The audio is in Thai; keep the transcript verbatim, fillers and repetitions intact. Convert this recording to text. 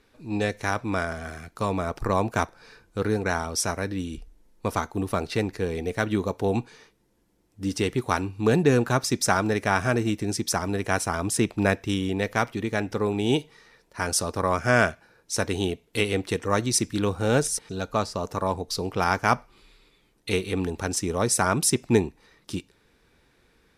นะครับมาก็มาพร้อมกับเรื่องราวสาระดีมาฝากคุณผู้ฟังเช่นเคยนะครับอยู่กับผมดีเจพี่ขวัญเหมือนเดิมครับ สิบสามนาฬิกาห้านาที ถึง สิบสามนาฬิกาสามสิบนาทีนะครับอยู่ด้วยกันตรงนี้ทางสทรห้าสัตหีบ เอ เอ็ม เจ็ดร้อยยี่สิบ กิโลเฮิรตซ์แล้วก็สทรหกสงขลาครับ เอ เอ็ม หนึ่งพันสี่ร้อยสามสิบเอ็ด กิ